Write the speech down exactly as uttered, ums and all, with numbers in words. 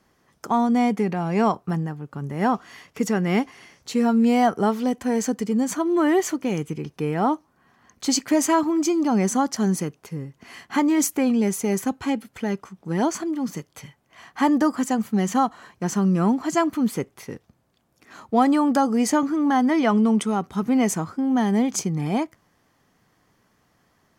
꺼내들어요 만나볼 건데요. 그 전에 주현미의 러브레터에서 드리는 선물 소개해드릴게요. 주식회사 홍진경에서 전세트, 한일 스테인레스에서 파이브 플라이 쿡웨어 삼 종 세트, 한독 화장품에서 여성용 화장품 세트, 원용덕 의성 흑마늘 영농조합 법인에서 흑마늘 진액,